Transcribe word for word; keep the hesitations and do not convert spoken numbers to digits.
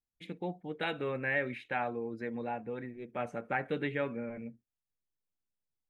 no computador, né? Eu instalo os emuladores e passo a tarde toda jogando.